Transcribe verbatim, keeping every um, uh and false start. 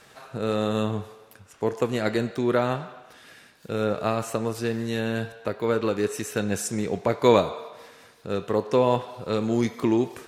sportovní agentura a samozřejmě takovéhle věci se nesmí opakovat. Proto můj klub